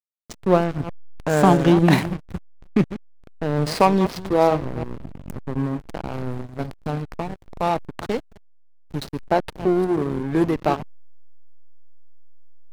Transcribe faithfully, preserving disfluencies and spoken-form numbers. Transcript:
Ouais. Euh, Cendrillon. euh, son histoire euh, remonte à vingt-cinq ans, à peu près. Je ne sais pas trop euh, le départ